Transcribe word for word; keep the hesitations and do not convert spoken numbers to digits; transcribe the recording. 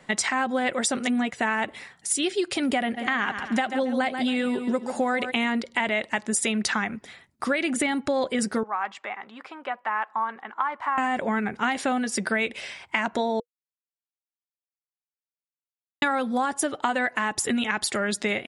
a tablet or something like that, see if you can get an app that will let you record and edit at the same time. Great example is GarageBand. You can get that on an iPad or on an iPhone. It's a great Apple. There are lots of other apps in the app stores. The